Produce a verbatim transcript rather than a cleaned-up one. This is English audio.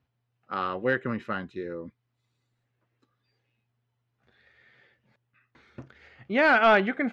Uh, where can we find you? Yeah, uh, you can